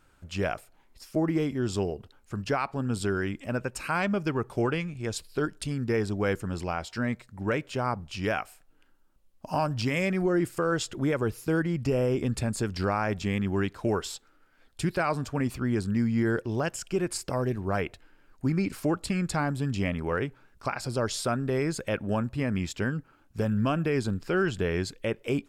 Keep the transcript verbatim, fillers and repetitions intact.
Jeff. He's forty-eight years old, from Joplin, Missouri, and at the time of the recording, he has thirteen days away from his last drink. Great job, Jeff. On January first, we have our thirty-day intensive dry January course. two thousand twenty-three is new year. Let's get it started right. We meet fourteen times in January. Classes are Sundays at one p.m. Eastern, then Mondays and Thursdays at eight